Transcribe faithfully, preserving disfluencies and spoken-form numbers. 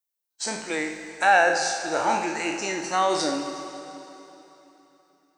simply adds to the one hundred eighteen thousand